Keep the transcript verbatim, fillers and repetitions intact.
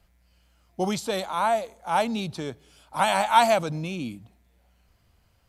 Where we say, I, I need to, I, I have a need.